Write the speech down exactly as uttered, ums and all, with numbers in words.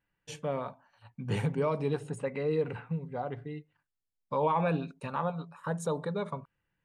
المستشفى بي- بيقعد يلف سجاير ومش عارف ايه. فهو عمل كان عمل حادثة وكده.